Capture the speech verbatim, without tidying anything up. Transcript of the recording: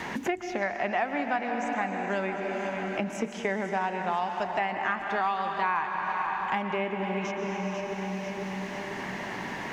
picture, and everybody was kind of really insecure about it all. But then after all of that ended, when we